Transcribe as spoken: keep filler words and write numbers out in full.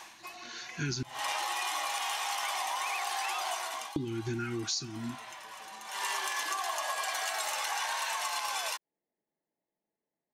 as a than our sun.